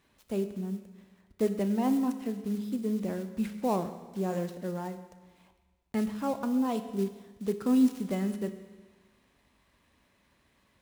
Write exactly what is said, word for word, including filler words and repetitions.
statement that the man must have been hidden there before the others arrived, and how unlikely the coincidence that